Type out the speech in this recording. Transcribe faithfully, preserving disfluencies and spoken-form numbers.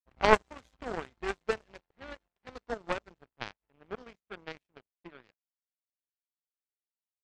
Our first story, there's been an apparent chemical weapons attack in the Middle Eastern nation of Syria.